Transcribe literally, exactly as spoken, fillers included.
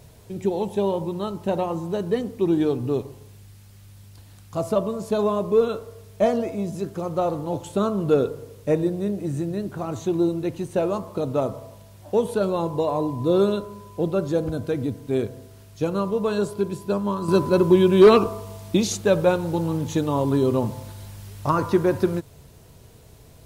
Çünkü o sevabından terazide denk duruyordu. Kasabın sevabı el izi kadar noksandı. Elinin izinin karşılığındaki sevap kadar. O sevabı aldı, o da cennete gitti. Cenab-ı Bayezid Bistami Hazretleri buyuruyor, işte ben bunun için ağlıyorum. Akıbetimiz